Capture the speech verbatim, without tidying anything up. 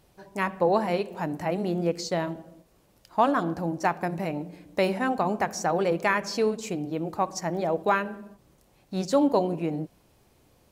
押寶喺群體免疫上，可能同習近平被香港特首李家超傳染確診有關，而中共原